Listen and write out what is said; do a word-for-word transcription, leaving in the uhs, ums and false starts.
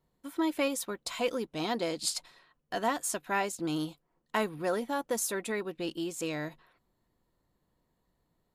Half of my face were tightly bandaged. That surprised me. I really thought this surgery would be easier.